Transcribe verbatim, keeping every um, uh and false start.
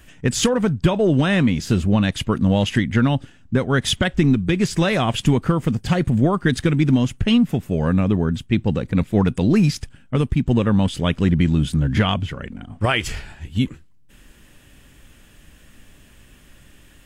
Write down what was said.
It's sort of a double whammy, says one expert in the Wall Street Journal, that we're expecting the biggest layoffs to occur for the type of worker it's going to be the most painful for. In other words, people that can afford it the least are the people that are most likely to be losing their jobs right now. Right. You...